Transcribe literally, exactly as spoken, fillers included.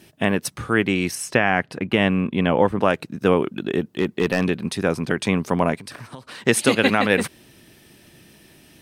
and it's pretty stacked. Again, you know, Orphan Black, though it, it, it ended in two thousand thirteen, from what I can tell, is still getting nominated.